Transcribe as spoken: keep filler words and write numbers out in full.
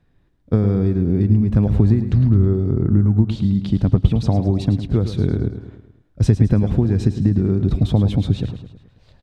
euh, et, de, et de nous métamorphoser, d'où le, le logo qui, qui est un papillon. Ça renvoie aussi un petit peu à, ce, à cette métamorphose et à cette idée de, de transformation sociale.